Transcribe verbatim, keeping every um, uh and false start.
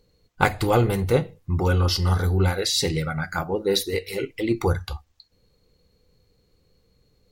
Actualmente, vuelos no regulares se llevan a cabo desde el helipuerto.